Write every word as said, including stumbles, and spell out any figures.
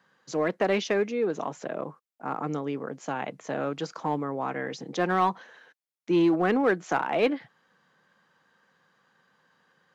resort that I showed you is also uh, on the leeward side. So just calmer waters in general. The windward side